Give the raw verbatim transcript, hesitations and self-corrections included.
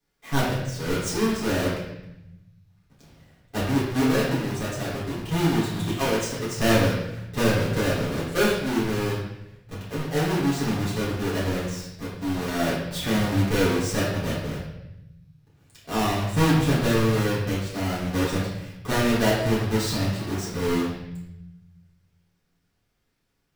habit. So it seems like uh, the, the American news outside of the King news was, oh, it's, it's terrible, terrible, terrible. Like, first we heard, like, only recently we started to get evidence that the uh, strain of U K was seven deadly. Um, forty percent better based on those things. Granted that forty percent is a